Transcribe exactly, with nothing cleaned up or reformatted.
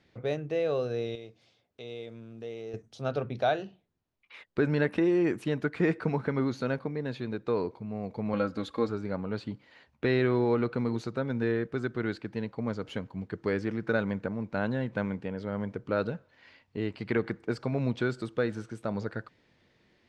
repente o de, em, de zona tropical? Pues mira que siento que como que me gusta una combinación de todo, como, como las dos cosas, digámoslo así. Pero lo que me gusta también de, pues de Perú es que tiene como esa opción, como que puedes ir literalmente a montaña y también tienes obviamente playa, eh, que creo que es como muchos de estos países que estamos acá